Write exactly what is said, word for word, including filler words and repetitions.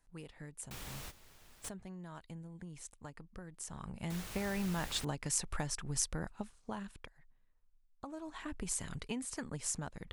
We had heard something. Something not in the least like a bird song, and very much like a suppressed whisper of laughter. A little happy sound instantly smothered